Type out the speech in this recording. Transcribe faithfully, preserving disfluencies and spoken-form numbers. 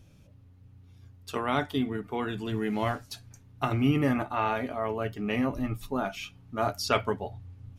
Taraki reportedly remarked, "Amin and I are like nail and flesh, not separable".